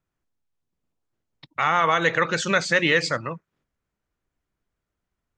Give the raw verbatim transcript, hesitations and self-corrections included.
Ah, vale, creo que es una serie esa, ¿no?